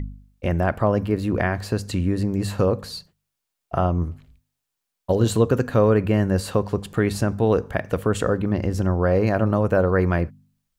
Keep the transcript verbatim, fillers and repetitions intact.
and that probably gives you access to using these hooks. Um, I'll just look at the code. Again, this hook looks pretty simple. It, the first argument is an array. I don't know what that array might be.